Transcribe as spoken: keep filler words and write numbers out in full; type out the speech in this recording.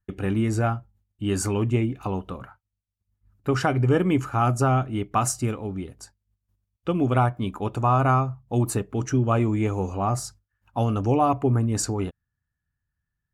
prelieza, je zlodej a lotor. Kto však dvermi vchádza, je pastier oviec. Tomu vrátnik otvára, ovce počúvajú jeho hlas a on volá po mene svoje.